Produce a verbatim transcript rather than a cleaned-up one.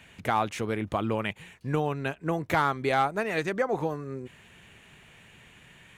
calcio per il pallone non, non cambia. Daniele, ti abbiamo con